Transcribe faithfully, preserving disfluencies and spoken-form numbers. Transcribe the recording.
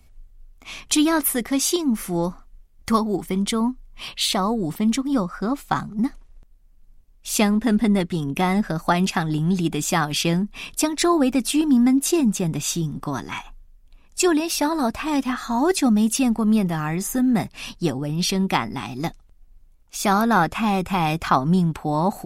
只要此刻幸福，多五分钟，少五分钟又何妨呢？香喷喷的饼干和欢畅淋漓的笑声将周围的居民们渐渐地吸引过来，就连小老太太好久没见过面的儿孙们也闻声赶来了。小老太太讨命婆